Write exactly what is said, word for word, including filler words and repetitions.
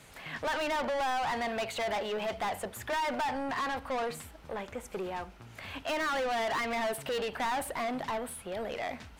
Let me know below, and then make sure that you hit that subscribe button, and of course, like this video. In Hollywood, I'm your host, Katie Krause, and I will see you later.